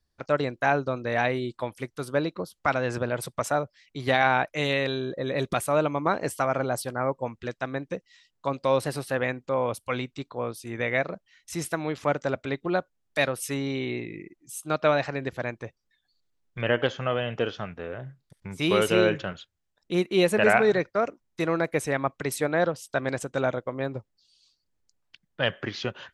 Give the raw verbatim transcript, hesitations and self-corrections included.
parte oriental donde hay conflictos bélicos para desvelar su pasado. Y ya el, el- el pasado de la mamá estaba relacionado completamente con todos esos eventos políticos y de guerra. Sí está muy fuerte la película, pero sí s- no te va a dejar indiferente. Mira que suena bien interesante, ¿eh? Mm, Sí, Puede que le dé el sí. chance. Y, y ese mismo ¿Será director tiene una que se llama Prisioneros, también esta te la recomiendo. eh, prisión?